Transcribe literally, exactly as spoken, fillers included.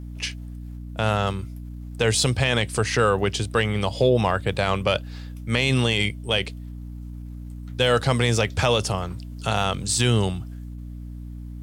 Um, there's some panic for sure, which is bringing the whole market down, but mainly like there are companies like Peloton, um, Zoom,